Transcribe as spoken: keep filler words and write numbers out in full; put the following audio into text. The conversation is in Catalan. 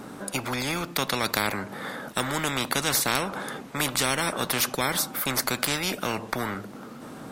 i bulliu tota la carn, amb una mica de sal, mitja hora o tres quarts fins que quedi al punt.